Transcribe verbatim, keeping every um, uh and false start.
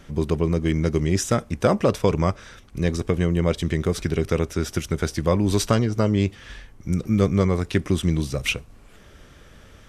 bo z dowolnego innego miejsca i ta platforma, jak zapewniał mnie Marcin Pienkowski, dyrektor artystyczny festiwalu, zostanie z nami no, no, na takie plus minus zawsze.